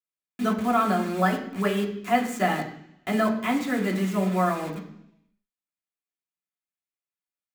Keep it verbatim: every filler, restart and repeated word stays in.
They'll put on a lightweight headset and they'll enter the digital world